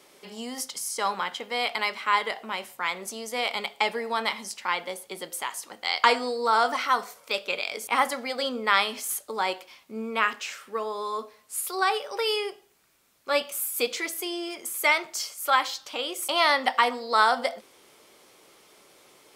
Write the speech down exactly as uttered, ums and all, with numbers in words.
I've used so much of it, and I've had my friends use it, and everyone that has tried this is obsessed with it. I love how thick it is. It has a really nice, like, natural, slightly like citrusy scent slash taste, and I love